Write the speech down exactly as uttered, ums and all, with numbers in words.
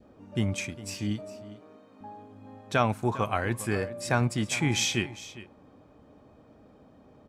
并娶妻。丈夫和儿子相继去世。